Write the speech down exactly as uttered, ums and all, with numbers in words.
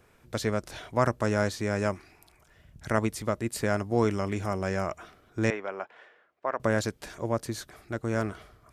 pesivät varpajaisia ja ravitsivat itseään voilla, lihalla ja leivällä. Varpajaiset ovat siis näköjään